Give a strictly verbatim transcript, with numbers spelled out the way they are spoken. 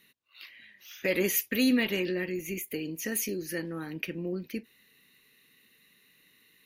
Per esprimere la resistenza si usano anche multipli